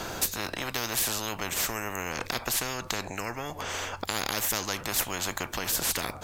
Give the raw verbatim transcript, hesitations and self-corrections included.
that even though this is a little bit shorter of an episode than normal, uh, I felt like this was a good place to stop.